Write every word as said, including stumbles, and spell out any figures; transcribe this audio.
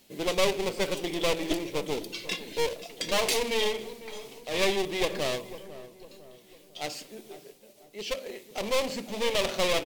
ולמרות מסכת מגילה לעילוי נשמתו. מר אוני היה יהודי יקר. יש המון סיפורים על חייו